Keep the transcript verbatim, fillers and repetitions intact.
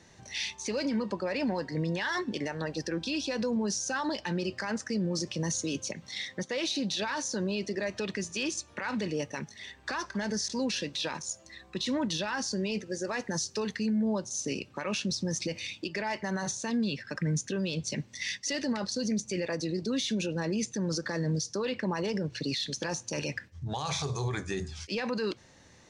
Сегодня мы поговорим о, для меня и для многих других, я думаю, самой американской музыке на свете. Настоящий джаз умеют играть только здесь, правда ли это? Как надо слушать джаз? Почему джаз умеет вызывать настолько эмоций, в хорошем смысле играть на нас самих, как на инструменте? Все это мы обсудим с телерадиоведущим, журналистом, музыкальным историком Олегом Фришем. Здравствуйте, Олег. Маша, добрый день. Я буду